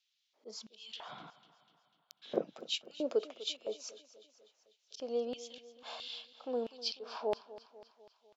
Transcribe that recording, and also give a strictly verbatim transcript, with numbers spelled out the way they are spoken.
Сбер, почему не подключается телевизор к моему телефону?